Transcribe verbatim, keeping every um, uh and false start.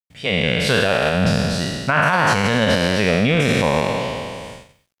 片社交人士，那它的前身呢是这个 Musical